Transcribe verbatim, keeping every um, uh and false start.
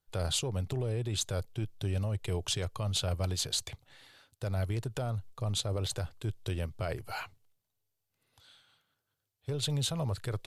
että Suomen tulee edistää tyttöjen oikeuksia kansainvälisesti. Tänään vietetään kansainvälistä tyttöjen päivää. Helsingin Sanomat kertoo